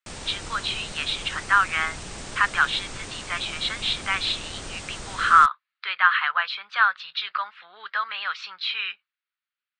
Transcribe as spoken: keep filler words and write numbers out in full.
之过去也是传道人。他表示自己在学生时代时英语并不好，对到海外宣教及志工服务都没有兴趣。